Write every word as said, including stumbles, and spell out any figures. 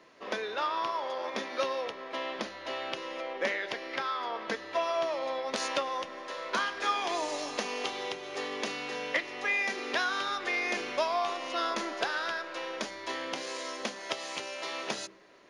Long ago, there's a calm before the storm. I know it's been coming for some time.